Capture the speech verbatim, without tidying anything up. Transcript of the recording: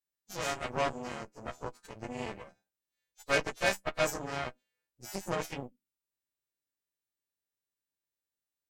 самое главное, это находка Даниэля. Но эта часть показана действительно очень